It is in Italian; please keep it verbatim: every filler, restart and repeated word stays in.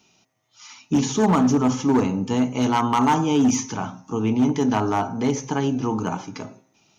Il suo maggior affluente è la Malaja Istra, proveniente dalla destra idrografica.